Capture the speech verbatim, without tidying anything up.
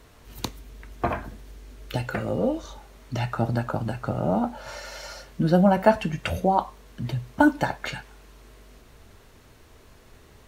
D'accord, d'accord, d'accord, d'accord. Nous avons la carte du trois de Pentacle.